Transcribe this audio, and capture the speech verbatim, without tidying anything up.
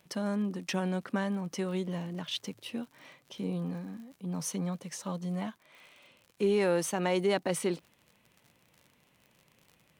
de John Ockman en théorie de, la, de l'architecture, qui est une, une enseignante extraordinaire. Et euh, ça m'a aidé à passer le